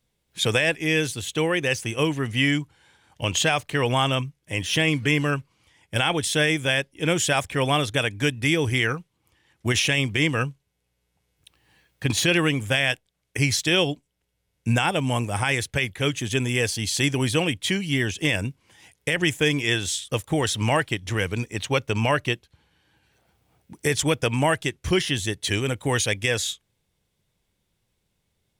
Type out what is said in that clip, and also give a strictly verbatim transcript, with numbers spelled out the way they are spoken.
So that is the story. That's the overview on South Carolina and Shane Beamer. And I would say that, you know, South Carolina's got a good deal here with Shane Beamer, considering that he's still not among the highest paid coaches in the S E C, though he's only two years in. Everything is, of course, market driven. It's what the market it's what the market pushes it to. And of course, I guess